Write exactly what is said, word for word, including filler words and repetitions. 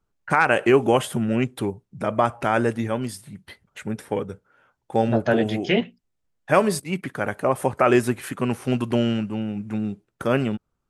Cara, eu gosto muito da Batalha de Helm's Deep. Acho muito foda. Como o Batalha de povo. quê? Helm's Deep, cara, aquela fortaleza que fica no fundo de um, de um, de um cânion.